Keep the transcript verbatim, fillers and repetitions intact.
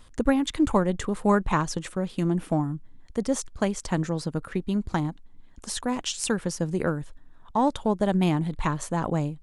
The branch contorted to afford passage for a human form, the displaced tendrils of a creeping plant, the scratched surface of the earth, all told that a man had passed that way.